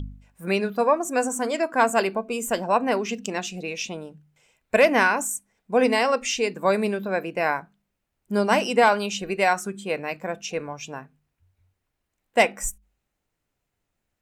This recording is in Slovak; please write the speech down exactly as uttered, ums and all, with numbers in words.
V minútovom sme zasa nedokázali popísať hlavné úžitky našich riešení. Pre nás boli najlepšie dvojminútové videá, no najideálnejšie videá sú tie najkratšie možné. Text.